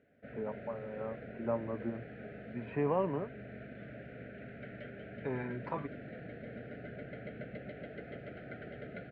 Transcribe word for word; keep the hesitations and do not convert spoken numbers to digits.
Şey yapmaya ya. Planladığın bir şey var mı? Ee, tabii